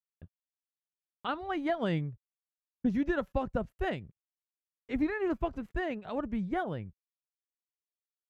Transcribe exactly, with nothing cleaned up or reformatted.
I'm only yelling because you did a fucked up thing. If you didn't do the fucked up thing, I wouldn't be yelling.